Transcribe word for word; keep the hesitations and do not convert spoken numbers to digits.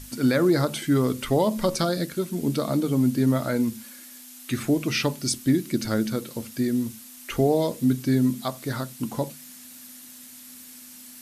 Larry hat für Tor Partei ergriffen, unter anderem indem er ein gefotoshopptes Bild geteilt hat, auf dem Thor mit dem abgehackten Kopf